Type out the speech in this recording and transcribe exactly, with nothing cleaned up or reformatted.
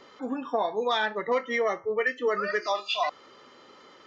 กูเพิ่งขอเมื่อวานขอโทษทีว่ะกูไม่ได้ชวนมึงไปตอนขอ